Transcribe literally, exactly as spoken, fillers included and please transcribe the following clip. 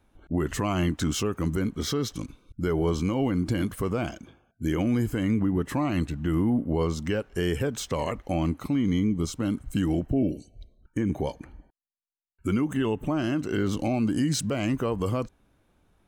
We're trying to circumvent the system. There was no intent for that. The only thing we were trying to do was get a head start on cleaning the spent fuel pool." End quote. The nuclear plant is on the east bank of the Hudson.